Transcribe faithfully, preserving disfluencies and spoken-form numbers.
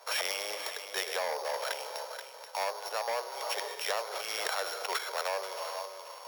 خیل به یاد آورید آن زمان که جمعی از دشمنان